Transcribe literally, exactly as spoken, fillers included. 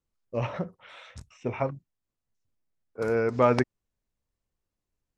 آه، بس الحمد. آه بعد.